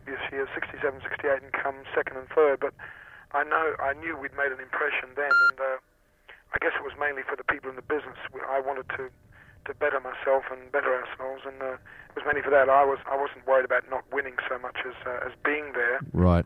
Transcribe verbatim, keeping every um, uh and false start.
this year, sixty-seven, sixty-eight, and come second and third. But I know I knew we'd made an impression then, and uh, I guess it was mainly for the people in the business. I wanted to, to better myself and better ourselves, and uh, it was mainly for that. I was I wasn't worried about not winning so much as uh, as being there. Right.